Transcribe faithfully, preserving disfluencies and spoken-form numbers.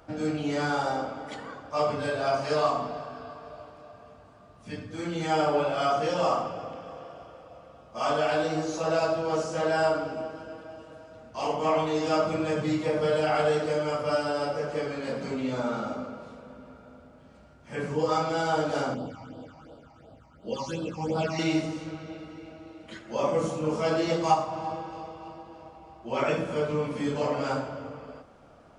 الدنيا قبل الآخرة، في الدنيا والآخرة. قال عليه الصلاة والسلام: أربع إذا كن فيك فلا عليك ما فاتك من الدنيا: حفظ أمانة، وصدق حديث، وحسن خليقة، وعفة في طعمة.